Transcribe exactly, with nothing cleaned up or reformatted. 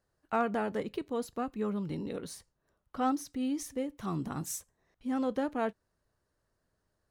Arda arda iki post-bop yorum dinliyoruz. Comes Peace ve Tan Dans. Piyanoda parça